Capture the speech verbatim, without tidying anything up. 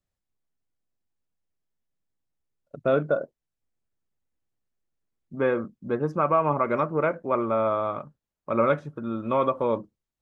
طب انت ب... بتسمع بقى مهرجانات وراب ولا ولا مالكش في النوع ده خالص؟